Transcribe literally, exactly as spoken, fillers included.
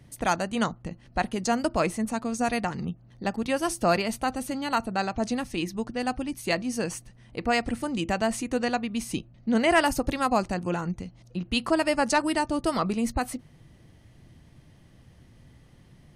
strada di notte, parcheggiando poi senza causare danni. La curiosa storia è stata segnalata dalla pagina Facebook della polizia di Soest e poi approfondita dal sito della B B C. Non era la sua prima volta al volante. Il piccolo aveva già guidato automobili in spazi